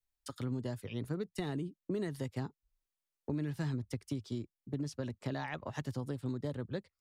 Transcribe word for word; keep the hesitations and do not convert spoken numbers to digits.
ثقل المدافعين. فبالتالي من الذكاء ومن الفهم التكتيكي بالنسبة لك كلاعب أو حتى توظيف المدرب لك